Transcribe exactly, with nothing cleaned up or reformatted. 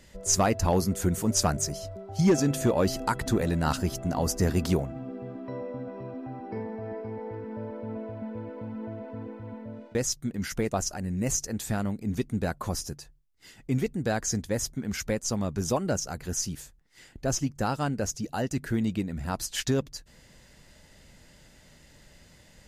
zweitausendfünfundzwanzig. Hier sind für euch aktuelle Nachrichten aus der Region. Wespen im Spät, was eine Nestentfernung in Wittenberg kostet. In Wittenberg sind Wespen im Spätsommer besonders aggressiv. Das liegt daran, dass die alte Königin im Herbst stirbt.